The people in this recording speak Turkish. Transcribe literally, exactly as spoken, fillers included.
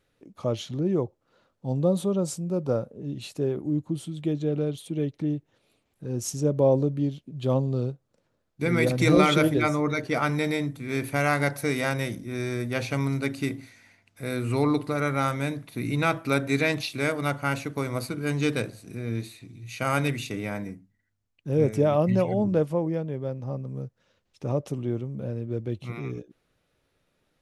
karşılığı yok. Ondan sonrasında da e, işte uykusuz geceler, sürekli e, size bağlı bir canlı, e, Değil mi? İlk yani her yıllarda şeyle. filan oradaki annenin e, feragatı yani e, yaşamındaki e, zorluklara rağmen inatla, dirençle ona karşı koyması bence de e, şahane bir şey yani. Evet E, ya, anne tecrübe. on defa uyanıyor, ben hanımı işte hatırlıyorum yani, bebek Hı. e,